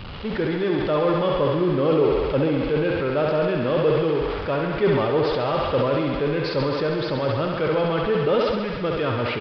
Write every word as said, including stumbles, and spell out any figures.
એ કરીને ઉતાવળમાં પગલું ન લો અને ઇન્ટરનેટ પ્રદાતાને ન બદલો, કારણ કે મારો સ્ટાફ તમારી ઇન્ટરનેટ સમસ્યાનું સમાધાન કરવા માટે દસ મિનિટમાં ત્યાં હશે.